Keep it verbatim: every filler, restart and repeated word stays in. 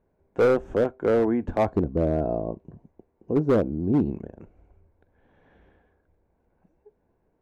The fuck are we talking about? What does that mean, man?